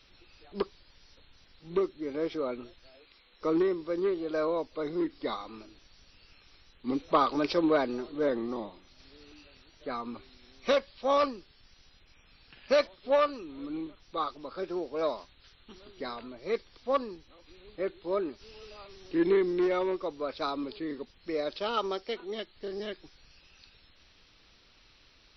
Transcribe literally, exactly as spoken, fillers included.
บึกบึกอยู่ในสวนก็นิ่มไปนี่อยู่แล้วว่าไปหื้อจามมันมันปากมันชมแหวนแหว่งหนอจามเฮ็ดฟอนเฮ็ดฟอนมันปากมันเคยถูกหรอจามเฮ็ดฟอนเฮ็ดฟอนทีนี้เมียมันก็บาชามมาซื้อกับเปียชามาแก๊กแงกแงก